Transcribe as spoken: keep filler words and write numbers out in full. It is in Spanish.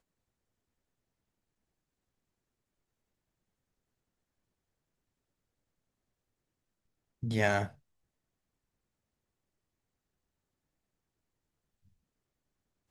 Ya.